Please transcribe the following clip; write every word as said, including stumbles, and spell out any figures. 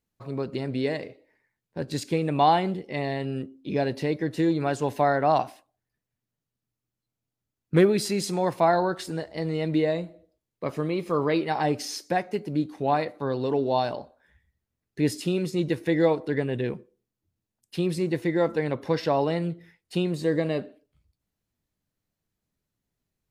talking about the N B A. That just came to mind, and you got a take or two, you might as well fire it off. Maybe we see some more fireworks in the in the N B A, but for me, for right now, I expect it to be quiet for a little while because teams need to figure out what they're going to do. Teams need to figure out if they're going to push all in. Teams are going to